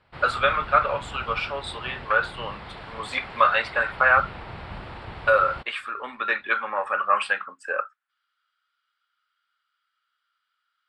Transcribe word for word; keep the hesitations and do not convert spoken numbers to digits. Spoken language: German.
Also wenn wir gerade auch so über Shows so reden, weißt du, und Musik, die man eigentlich gar nicht feiert, äh, ich will unbedingt irgendwann mal auf ein Rammstein-Konzert.